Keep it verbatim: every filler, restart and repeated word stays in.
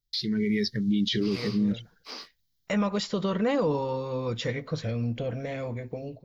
che riesca a vincerlo il torneo. Eh, ma questo torneo, cioè che cos'è? Un torneo che comunque